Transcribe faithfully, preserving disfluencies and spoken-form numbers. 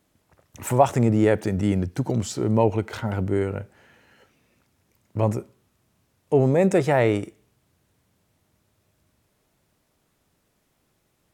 verwachtingen die je hebt en die in de toekomst uh, mogelijk gaan gebeuren. Want op het moment dat jij